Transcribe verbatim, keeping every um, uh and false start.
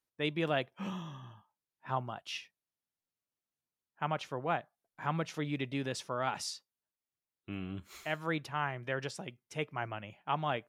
they'd be like, oh, how much? How much for what? How much for you to do this for us? Mm. Every time they're just like, take my money. I'm like,